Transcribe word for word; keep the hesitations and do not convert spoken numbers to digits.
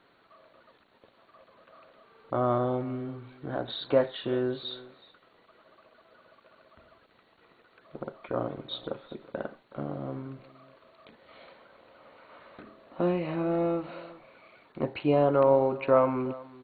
Um, I have sketches, drawing stuff like that. Um, I have a piano, drum,